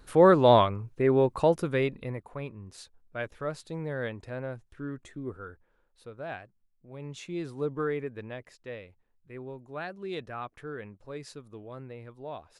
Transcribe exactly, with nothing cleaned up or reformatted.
Before long, they will cultivate an acquaintance by thrusting their antenna through to her, so that, when she is liberated the next day, they will gladly adopt her in place of the one they have lost.